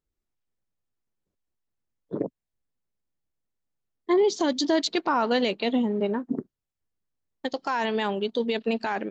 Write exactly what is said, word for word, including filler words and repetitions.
अरे सज धज के पागल है क्या, रहने देना। मैं तो कार में आऊंगी, तू भी अपनी कार